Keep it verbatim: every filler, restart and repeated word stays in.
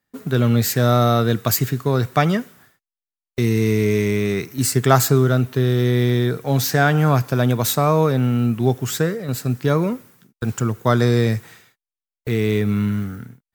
de la Universidad del Pacífico de España. Eh, hice clase durante once años hasta el año pasado en Duoc U C en Santiago, entre los cuales eh,